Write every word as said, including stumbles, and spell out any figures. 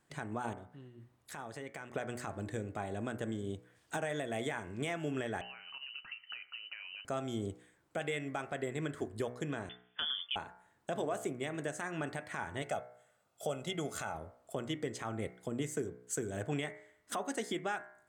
ทันว่าเนาะข่าวอาชญากรรมกลายเป็นข่าวบันเทิงไปแล้วมันจะมีอะไรหลายๆอย่างแง่มุมหลายๆก็มีประเด็นบางประเด็นที่มันถูกยกขึ้นมาแล้วผมว่าสิ่งนี้มันจะสร้างบรรทัดฐานให้กับคนที่ดูข่าวคนที่เป็นชาวเน็ตคนที่สืบสื่ออะไรพวกนี้เขาก็จะคิดว่า